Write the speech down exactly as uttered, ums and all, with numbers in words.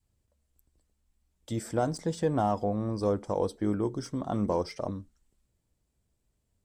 Die pflanzliche Nahrung sollte aus biologischem Anbau stammen.